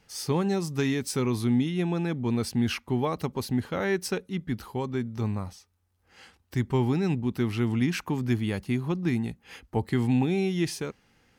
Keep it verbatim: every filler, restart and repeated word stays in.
Соня, здається, розуміє мене, бо насмішкувато посміхається і підходить до нас. Ти повинен бути вже в ліжку в дев'ятій годині, поки вмиєшся.